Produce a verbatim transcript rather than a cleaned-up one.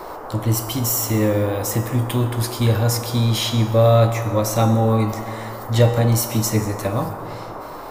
Donc les speeds, c'est euh, c'est plutôt tout ce qui est Husky, Shiba, tu vois, Samoyed, Japanese Spitz, et cetera.